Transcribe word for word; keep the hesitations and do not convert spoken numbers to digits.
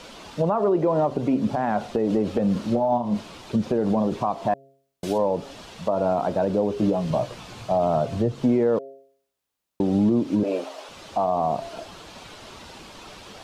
well, not really going off the beaten path. They, they've been long considered one of the top tag in the world, but uh, I got to go with the Young Bucks. Uh, this year, absolutely uh,